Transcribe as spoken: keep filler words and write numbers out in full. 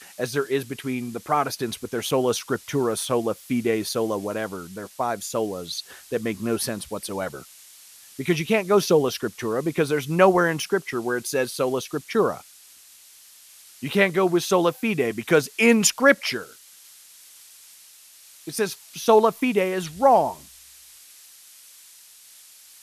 as there is between the Protestants with their sola scriptura, sola fide, sola whatever. They're five solas that make no sense whatsoever. Because you can't go sola scriptura because there's nowhere in Scripture where it says sola scriptura. You can't go with sola fide because in Scripture it says sola fide is wrong.